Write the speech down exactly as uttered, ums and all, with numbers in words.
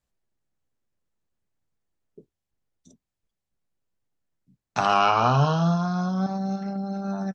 あー、